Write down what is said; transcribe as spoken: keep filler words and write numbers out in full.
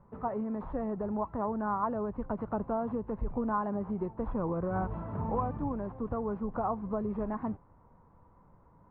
لقائهم الشاهد الموقعون على وثيقة قرطاج يتفقون على مزيد التشاور، وتونس تتوج كأفضل جناح